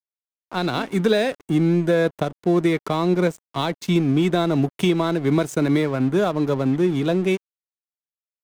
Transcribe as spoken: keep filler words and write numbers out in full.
ஆனா இதுல இந்த தற்போதைய காங்கிரஸ் ஆட்சியின் மீதான முக்கியமான விமர்சனமே வந்து அவங்க வந்து இலங்கை